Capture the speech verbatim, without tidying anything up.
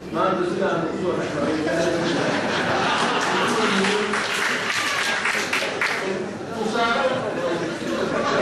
妈不是这样做的，不杀。